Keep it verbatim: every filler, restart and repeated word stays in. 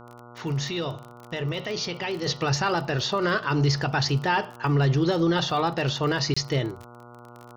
Funció: permet aixecar i desplaçar la persona amb discapacitat amb l'ajuda d'una sola persona assistent.